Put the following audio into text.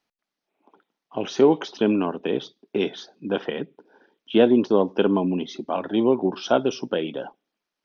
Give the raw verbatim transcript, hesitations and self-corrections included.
El seu extrem nord-est és, de fet, ja dins del terme municipal Ribagorçà de Sopeira.